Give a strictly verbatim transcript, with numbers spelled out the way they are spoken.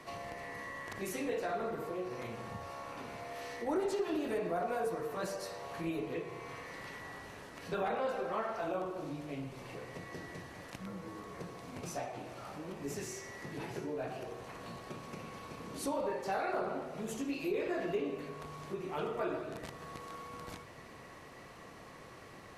We sing the Charanam before it end. Originally, when Varnas were first created, the Varnas were not allowed to be ended here. Exactly. This is, you have to go back here. So the Charanam used to be either linked to the Anupallavi